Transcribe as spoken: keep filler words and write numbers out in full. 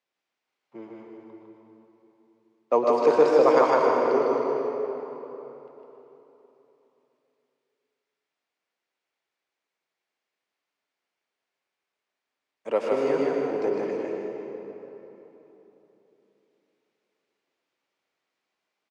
اهم. لو تفتكر صراحة حاجة في الموضوع ده. رافينيا وديمبلي.